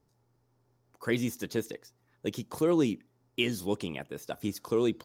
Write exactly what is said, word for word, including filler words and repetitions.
crazy statistics. Like, he clearly is looking at this stuff. He's clearly